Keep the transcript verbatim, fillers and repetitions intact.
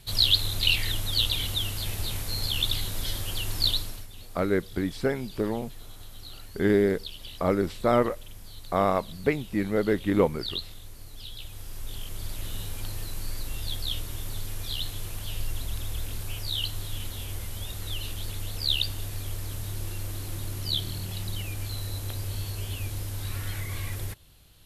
al epicentro eh, al estar a veintinueve kilómetros.